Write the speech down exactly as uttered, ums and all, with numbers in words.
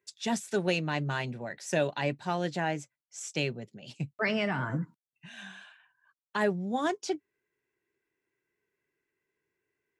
It's just the way my mind works. So I apologize. Stay with me. Bring it on. I want to